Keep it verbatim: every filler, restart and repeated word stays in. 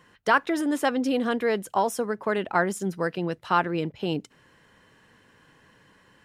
Doctors in the seventeen hundreds also recorded artisans working with pottery and paint.